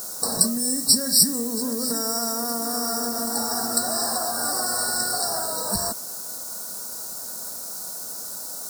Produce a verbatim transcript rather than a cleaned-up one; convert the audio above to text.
میکشونم